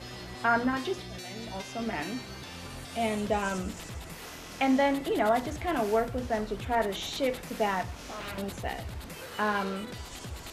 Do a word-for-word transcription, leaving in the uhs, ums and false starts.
Um, not just women, also men. And um, and then, you know, I just kind of work with them to try to shift that mindset. Um,